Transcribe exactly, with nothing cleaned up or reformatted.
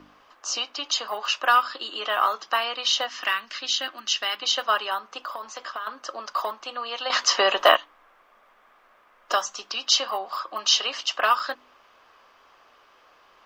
Die süddeutsche Hochsprache in ihrer altbayerischen, fränkischen und schwäbischen Variante konsequent und kontinuierlich zu fördern. Dass die deutsche Hoch- und Schriftsprache